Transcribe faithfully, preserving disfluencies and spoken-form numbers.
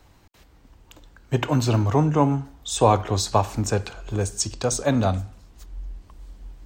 Mit unserem rundum sorglos Waffenset lässt sich das ändern.